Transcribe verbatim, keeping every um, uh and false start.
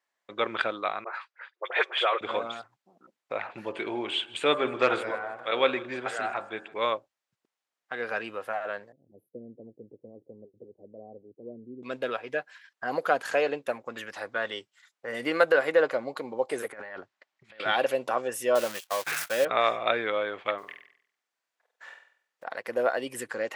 نجار مخلّع أنا ما باحبش العربي خالص، آه. فما باطيقهوش بسبب المدرس برضه، حاجة هو الإنجليزي بس اللي حاجة حبيته، آه. حاجة غريبة فعلًا، بس أنت ممكن تكون أكتر مادة بتحبها العربي، وطبعًا دي المادة الوحيدة أنا ممكن أتخيّل أنت ما كنتش بتحبها ليه، لإن دي المادة الوحيدة اللي كان ممكن باباك يذاكرها لك، فيبقى عارف أنت حافظ فيها والّا مش حافظ، فاهم؟ آه، أيوه، أيوه فاهمك. على كده بقى ليك ذكريات